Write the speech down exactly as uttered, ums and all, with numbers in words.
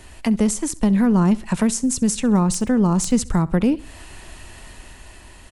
And this has been her life ever since Mister Rossiter lost his property?